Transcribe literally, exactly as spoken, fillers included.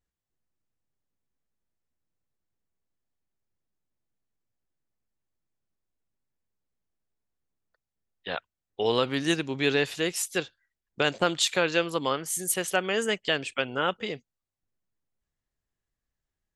Ya olabilir, bu bir reflekstir. Ben tam çıkaracağım zaman sizin seslenmeniz denk gelmiş. Ben ne yapayım?